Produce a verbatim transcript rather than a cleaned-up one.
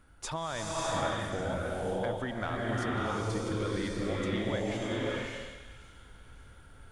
Time, therefore, every man was at liberty to believe what he wished.